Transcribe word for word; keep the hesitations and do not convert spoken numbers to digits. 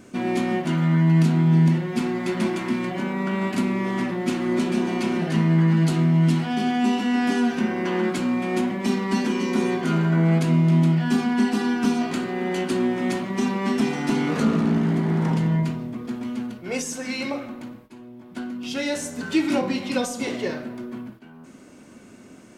Myslím, že jest divno býti na světě.